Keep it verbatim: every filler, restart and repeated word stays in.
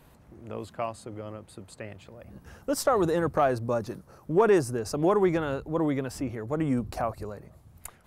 those costs have gone up substantially. Let's start with the enterprise budget. What is this? I mean, what are we gonna what are we gonna see here? What are you calculating?